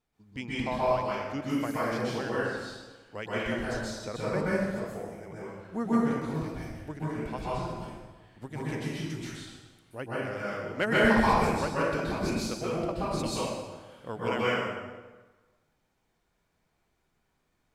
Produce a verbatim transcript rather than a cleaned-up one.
being, being taught like good, good financial awareness, right? right? Your parents set up a bank account for you. We're going to go We're going to deposit the money. We're going to get you interest, right? right? Uh, Mary, Mary Poppins, right? Right? The Poppins, the old Poppins song, or whatever.